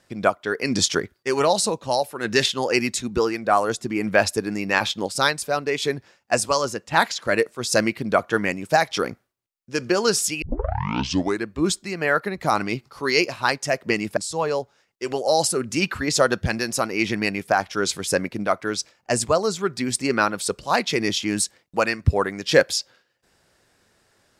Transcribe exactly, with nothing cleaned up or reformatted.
semiconductor industry. It would also call for an additional eighty-two billion dollars to be invested in the National Science Foundation, as well as a tax credit for semiconductor manufacturing. The bill is seen as a way to boost the American economy, create high-tech manufacturing soil. It will also decrease our dependence on Asian manufacturers for semiconductors, as well as reduce the amount of supply chain issues when importing the chips.